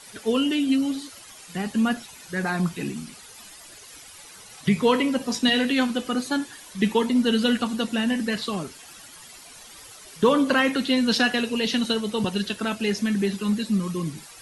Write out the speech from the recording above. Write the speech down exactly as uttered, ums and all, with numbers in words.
Only use that much that I am telling you. Decoding the personality of the person, decoding the result of the planet, that's all. Don't try to change Dasha calculations or Bhadra Chakra placement based on this. No, don't do.